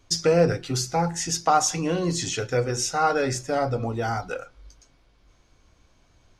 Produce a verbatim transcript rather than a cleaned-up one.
espera que os táxis passem antes de atravessar a estrada molhada.